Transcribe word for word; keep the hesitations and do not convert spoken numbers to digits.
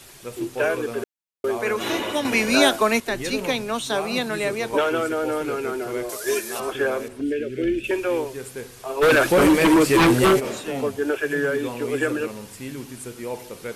Pero usted convivía con esta chica y no sabía, no le había... No, no, no, no, no, no, no, o sea, me lo fui diciendo ahora, al mismo tiempo, porque no se le había dicho, o sea, me lo...